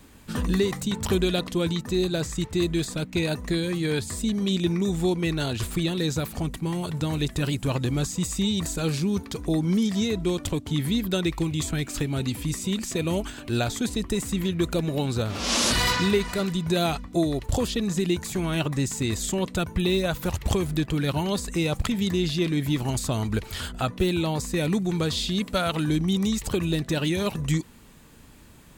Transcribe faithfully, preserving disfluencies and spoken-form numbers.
Les titres de l'actualité, la cité de Saké accueille six mille nouveaux ménages fuyant les affrontements dans les territoires de Massissi. Ils s'ajoutent aux milliers d'autres qui vivent dans des conditions extrêmement difficiles selon la société civile de Kamuronza. Les candidats aux prochaines élections en R D C sont appelés à faire preuve de tolérance et à privilégier le vivre ensemble. Appel lancé à Lubumbashi par le ministre de l'Intérieur du